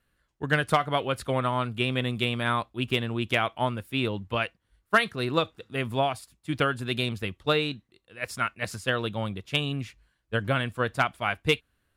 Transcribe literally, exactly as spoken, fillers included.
We're going to talk about what's going on game in and game out, week in and week out on the field. But frankly, look, they've lost two-thirds of the games they've played. That's not necessarily going to change. They're gunning for a top five pick.